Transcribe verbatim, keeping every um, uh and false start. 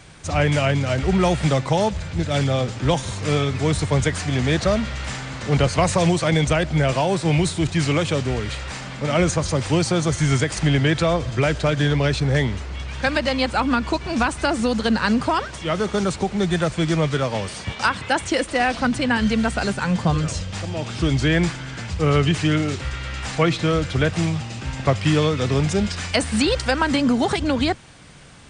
Ein, ein, ein umlaufender Korb mit einer Lochgröße äh, von sechs Millimeter. Und das Wasser muss an den Seiten heraus und muss durch diese Löcher durch. Und alles, was da größer ist als diese sechs Millimeter, bleibt halt in dem Rechen hängen. Können wir denn jetzt auch mal gucken, was da so drin ankommt? Ja, wir können das gucken, wir gehen, dafür gehen wir wieder raus. Ach, das hier ist der Container, in dem das alles ankommt. Ja, kann man auch schön sehen, äh, wie viel feuchte Toilettenpapiere da drin sind. Es sieht, wenn man den Geruch ignoriert,